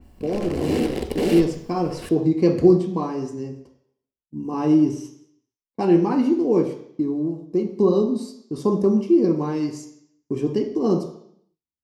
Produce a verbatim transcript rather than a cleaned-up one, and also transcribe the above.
Fora também, você pensa, cara, se for rico é bom demais, né? Mas, cara, imagina hoje, eu tenho planos, eu só não tenho muito dinheiro, mas hoje eu tenho planos.